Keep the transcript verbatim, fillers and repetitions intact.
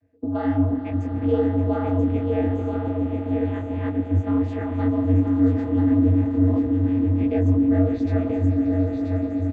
Wow, and to create the wild images, you have to have a testosterone level that's not just one. I guess rose choices.